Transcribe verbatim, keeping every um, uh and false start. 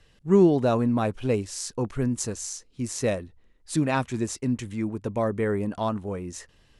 "Rule thou in my place, O princess," he said, soon after this interview with the barbarian envoys.